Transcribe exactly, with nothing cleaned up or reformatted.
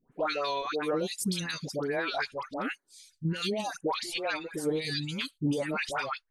cuando duró la esquina de la jornada, no había posible una familia del niño y él no estaba.